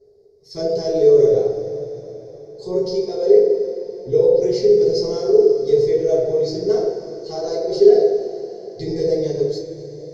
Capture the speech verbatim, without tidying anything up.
ፈንታሌ ወረዳ ኮርኪ ቀበሌ ለኦፕሬሽን በተሰማሩ የፌደራል ፖሊስና ታጣቂዎች ላይ ድንገተኛ ተኩስ